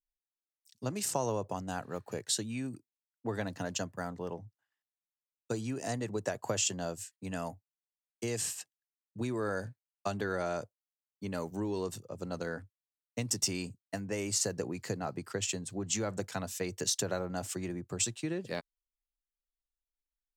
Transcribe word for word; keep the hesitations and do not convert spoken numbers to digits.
Let me follow up on that real quick. So you we're going to kind of jump around a little, but you ended with that question of, you know, if we were under a, you know, rule of, of another entity and they said that we could not be Christians, would you have the kind of faith that stood out enough for you to be persecuted? Yeah.